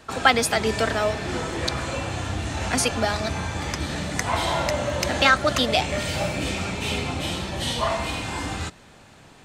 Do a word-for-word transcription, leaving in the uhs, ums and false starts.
Aku pada study tour tau, asik banget. Tapi aku tidak.